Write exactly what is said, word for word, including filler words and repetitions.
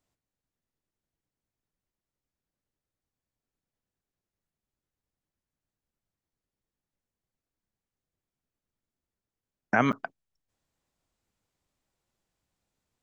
يا عم